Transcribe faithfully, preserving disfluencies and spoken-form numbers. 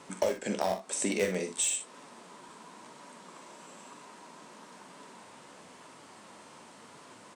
open up the image.